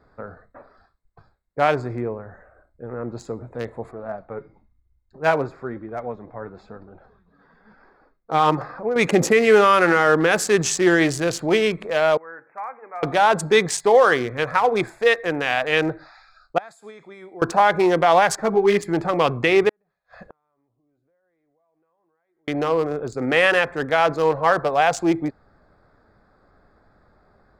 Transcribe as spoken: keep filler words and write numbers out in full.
God is a healer, and I'm just so thankful for that. But that was freebie. That wasn't part of the sermon. Um, I'm going to be continuing on in our message series this week. Uh, we're talking about God's big story and how we fit in that. And last week we were talking about, last couple of weeks we've been talking about David, um, who's very well known, right? We know him as a man after God's own heart, but last week we